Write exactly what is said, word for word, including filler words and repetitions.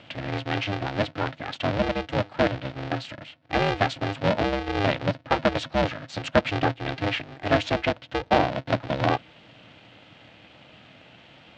As mentioned on this broadcast are limited to accredited investors. Any investments will only be made with proper disclosure and subscription documentation and are subject to all applicable law.